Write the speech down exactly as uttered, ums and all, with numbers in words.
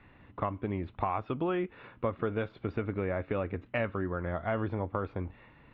companies possibly, but for this specifically, I feel like it's everywhere now. Every single person